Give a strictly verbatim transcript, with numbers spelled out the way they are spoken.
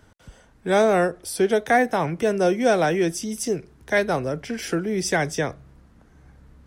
然而，随着该党变得越来越激进，该党的支持率下降。